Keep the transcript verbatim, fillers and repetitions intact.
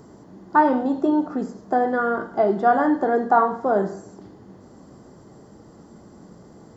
I am meeting Christena at Jalan Terentang first